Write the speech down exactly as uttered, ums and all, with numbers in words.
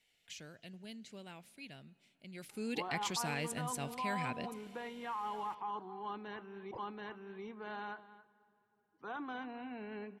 and when to allow freedom in your food, exercise, and self-care habits.